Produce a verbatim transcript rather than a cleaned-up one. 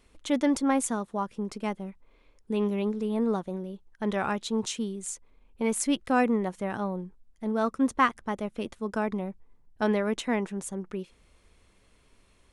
drew them to myself walking together, lingeringly and lovingly, under arching trees, in a sweet garden of their own, and welcomed back by their faithful gardener, on their return from some brief